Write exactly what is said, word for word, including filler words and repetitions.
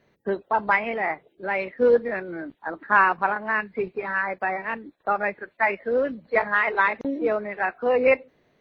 ถึกปรับใหม่แหละไล่คืนอันค่าพลังงานที่เสียหายไปงั้นต้องได้ชดใช้คืนเสียหายหลายเที่ยวนี่ก็เคยเฮ็ด